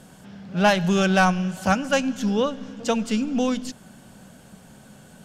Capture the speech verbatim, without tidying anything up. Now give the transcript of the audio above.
lại vừa làm sáng danh Chúa trong chính môi trường